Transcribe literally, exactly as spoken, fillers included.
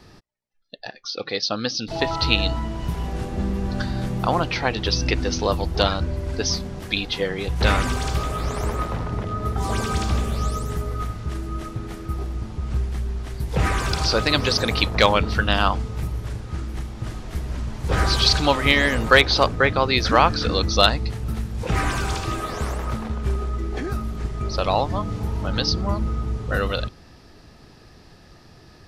X. Okay, so I'm missing fifteen. I want to try to just get this level done, this beach area done. So I think I'm just going to keep going for now. So just come over here and break, break all these rocks, it looks like. Is that all of them? Am I missing one? Right over there.